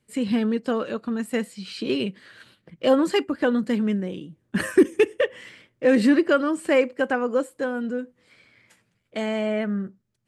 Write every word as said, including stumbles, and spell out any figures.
Esse Hamilton eu comecei a assistir, eu não sei porque eu não terminei. Eu juro que eu não sei porque eu tava gostando.